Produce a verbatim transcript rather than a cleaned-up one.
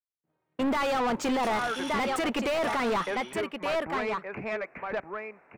இந்தாயா உன் சில்லற நச்சரிக்கிட்டே இருக்காயா நச்சரிக்கிட்டே இருக்காயா